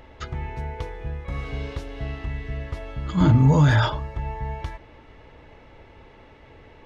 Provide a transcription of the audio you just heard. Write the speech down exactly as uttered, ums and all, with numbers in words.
按摩呀。